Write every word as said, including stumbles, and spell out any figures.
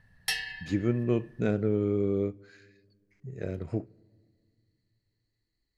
自分のあの、あの、ほ